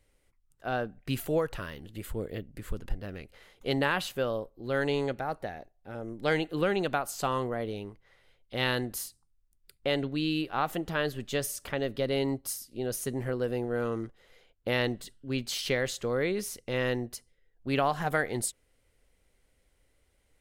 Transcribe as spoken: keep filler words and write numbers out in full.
uh, before times, before before the pandemic. In Nashville, learning about that, um, learning learning about songwriting, and and we oftentimes would just kind of get in, you know, sit in her living room, and we'd share stories, and we'd all have our Inst-